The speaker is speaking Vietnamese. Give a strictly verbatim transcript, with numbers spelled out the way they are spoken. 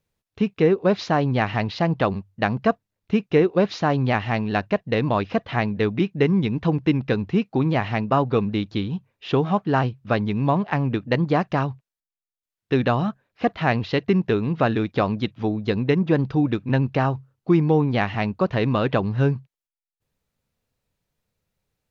Thiết kế website nhà hàng sang trọng, đẳng cấp. Thiết kế website nhà hàng là cách để mọi khách hàng đều biết đến những thông tin cần thiết của nhà hàng bao gồm địa chỉ, số hotline và những món ăn được đánh giá cao. Từ đó, khách hàng sẽ tin tưởng và lựa chọn dịch vụ dẫn đến doanh thu được nâng cao, quy mô nhà hàng có thể mở rộng hơn.